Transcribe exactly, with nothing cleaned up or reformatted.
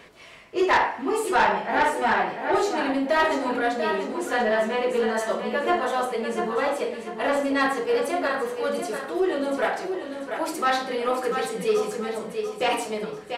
Итак, мы с вами размяли. Очень элементарными упражнениями. Мы с вами размяли голеностоп. Никогда, пожалуйста, не забывайте разминаться перед тем, как вы входите в ту или иную практику. Пусть ваша тренировка длится десять минут, пять минут.